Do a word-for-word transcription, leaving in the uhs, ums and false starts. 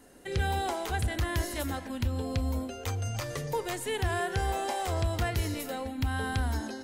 No basenasya makulu ubesiraro balini bauma